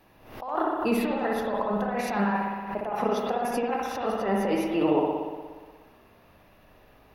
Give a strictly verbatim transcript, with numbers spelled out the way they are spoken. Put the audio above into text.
Hor, izugarrizko kontraesanak eta frustrazioak sortzen zaizkigu.